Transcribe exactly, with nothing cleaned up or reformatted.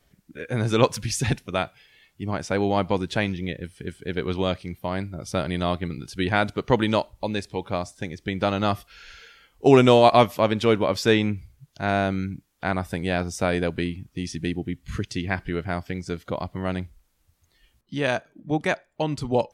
and there's a lot to be said for that. You might say, well, why bother changing it if, if if it was working fine? That's certainly an argument that to be had, but probably not on this podcast. I think it's been done enough. All in all, I've I've enjoyed what I've seen, um, and I think, yeah, as I say, they'll be the E C B will be pretty happy with how things have got up and running. Yeah, we'll get on to what